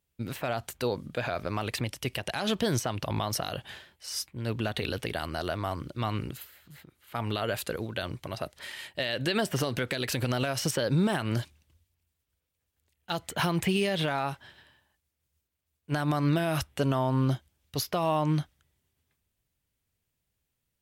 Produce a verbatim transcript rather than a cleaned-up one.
För att då behöver man liksom inte tycka att det är så pinsamt om man så här snubblar till lite grann eller man, man famlar efter orden på något sätt. Det mesta sånt brukar liksom kunna lösa sig, men att hantera när man möter någon på stan